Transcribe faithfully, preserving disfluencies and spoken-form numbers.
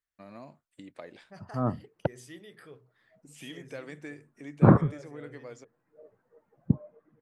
no, no, y paila. Ajá. Qué cínico, Sí, qué cínico. literalmente, literalmente eso fue lo Demasiado que pasó. cínico.